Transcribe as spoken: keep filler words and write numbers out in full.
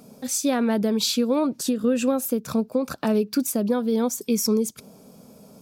Merci à Madame Chiron qui rejoint cette rencontre avec toute sa bienveillance et son esprit.